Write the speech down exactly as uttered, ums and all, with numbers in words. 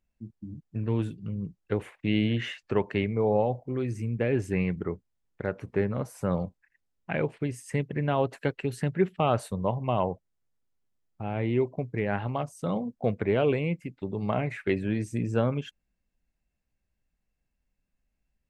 Nos, eu fiz, troquei meu óculos em dezembro, para tu ter noção. Aí eu fui sempre na ótica que eu sempre faço, normal. Aí eu comprei a armação, comprei a lente e tudo mais, fez os exames.